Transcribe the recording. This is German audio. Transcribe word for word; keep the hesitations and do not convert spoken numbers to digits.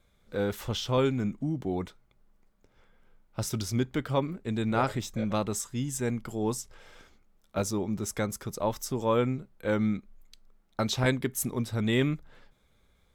äh, verschollenen U-Boot. Hast du das mitbekommen? In den Nachrichten ja, ja. war das riesengroß. Also um das ganz kurz aufzurollen. Ähm, anscheinend gibt es ein Unternehmen,